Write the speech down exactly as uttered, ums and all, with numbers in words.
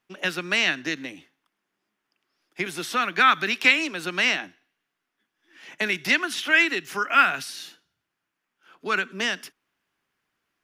as a man, didn't he? He was the Son of God, but he came as a man. And he demonstrated for us what it meant